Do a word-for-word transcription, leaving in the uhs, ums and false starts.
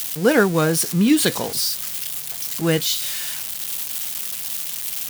litter was musicals, which